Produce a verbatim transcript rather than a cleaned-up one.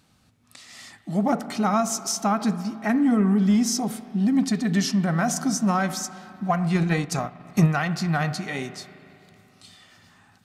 Robert Claas started the annual release of limited edition Damascus knives one year later, in nineteen ninety-eight.